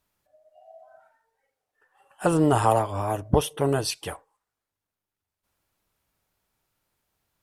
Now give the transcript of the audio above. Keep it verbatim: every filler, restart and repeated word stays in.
Ad nehreɣ ɣer Boston azekka.